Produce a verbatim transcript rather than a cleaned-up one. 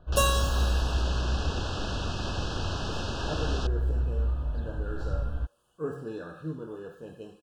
Heavenly way of thinking, and then there's a earthly or human way of thinking.